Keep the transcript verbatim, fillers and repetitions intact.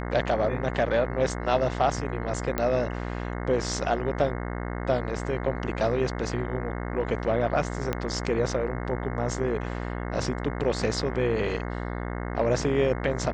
acabar una carrera no es nada fácil y más que nada, pues algo tan, tan este, complicado y específico como lo que tú agarraste. Entonces quería saber un poco más de así tu proceso de, ahora sí, pensamiento